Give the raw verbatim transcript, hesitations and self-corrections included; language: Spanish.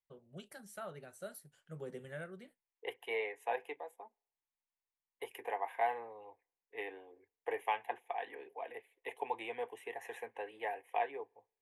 muy cansado de cansancio. No puede terminar la rutina. Es que, ¿sabes qué pasa? Es que trabajar el press banca al fallo igual es, es como que yo me pusiera a hacer sentadillas al fallo, po.